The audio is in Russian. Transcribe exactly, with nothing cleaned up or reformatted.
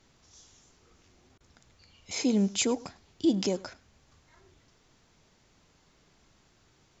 фильм чук и гек